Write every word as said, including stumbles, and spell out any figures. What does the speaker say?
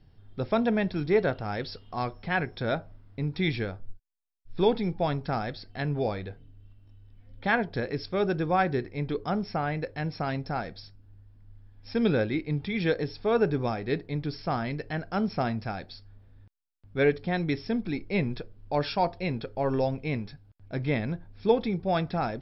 The fundamental data types are character, integer, floating point types, and void. Character is further divided into unsigned and signed types. Similarly, integer is further divided into signed and unsigned types, where it can be simply int or short int or long int. Again, floating point types